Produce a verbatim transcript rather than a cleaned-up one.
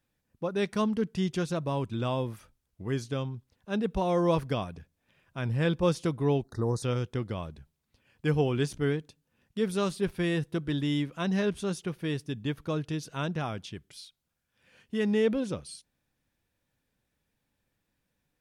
but they come to teach us about love, wisdom, and the power of God, and help us to grow closer to God. The Holy Spirit gives us the faith to believe and helps us to face the difficulties and hardships. He enables us